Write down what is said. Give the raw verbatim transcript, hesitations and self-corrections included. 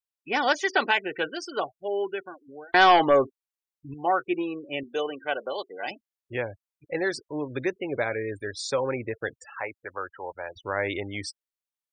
yeah, let's just unpack this, because this is a whole different realm of marketing and building credibility, right? Yeah. And there's, well, the good thing about it is there's so many different types of virtual events, right? And you